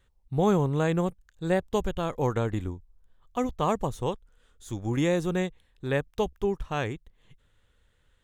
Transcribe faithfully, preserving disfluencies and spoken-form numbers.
মই অনলাইনত লেপটপ এটাৰ অৰ্ডাৰ দিলোঁ আৰু তাৰ পাছত চুবুৰীয়া এজনে লেপটপটোৰ ঠাইত